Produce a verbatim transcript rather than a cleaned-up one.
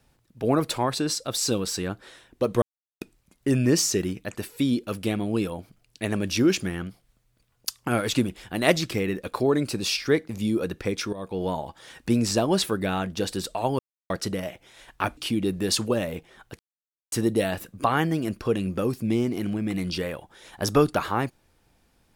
born of Tarsus of Cilicia, but brought up in this city at the feet of Gamaliel, and am a Jewish man, Uh, excuse me, uneducated according to the strict view of the patriarchal law, being zealous for God just as all of us are today, executed this way to the death, binding and putting both men and women in jail, as both the high